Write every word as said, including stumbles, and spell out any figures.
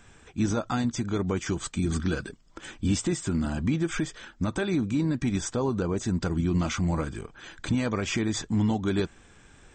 и за антигорбачевские взгляды. Естественно, обидевшись, Наталья Евгеньевна перестала давать интервью нашему радио. К ней обращались много лет